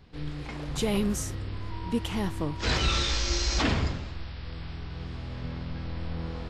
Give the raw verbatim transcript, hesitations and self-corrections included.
James, be careful.